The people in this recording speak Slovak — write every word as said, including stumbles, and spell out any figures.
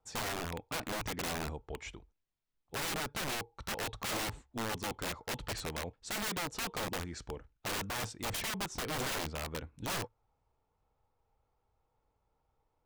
cielneho a integrálneho počtu. Ohľadne toho, kto od koho v úvodzovkách odpisoval, sa viedol celkom dlhý spor, ale dnes je všeobecne uznaný záver, že ho